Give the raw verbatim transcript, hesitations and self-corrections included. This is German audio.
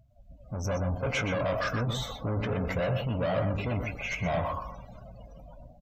Nach seinem Bachelor-Abschluss holte er im gleichen Jahr einen Cambridge nach.